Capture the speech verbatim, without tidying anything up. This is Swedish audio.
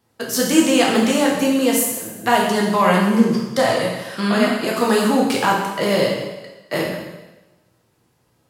Så det är det, men det, det är mest verkligen bara noter. Mm. Och jag, jag kommer ihåg att eh, eh,